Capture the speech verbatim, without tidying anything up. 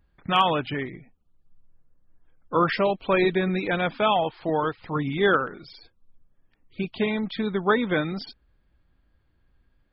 Technology. Urschel played in the N F L for three years. He came to the Ravens